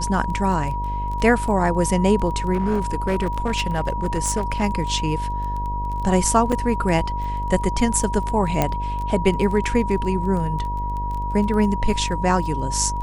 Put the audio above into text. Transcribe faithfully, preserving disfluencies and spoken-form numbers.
was not dry, therefore I was enabled to remove the greater portion of it with a silk handkerchief, but I saw with regret that the tints of the forehead had been irretrievably ruined, rendering the picture valueless.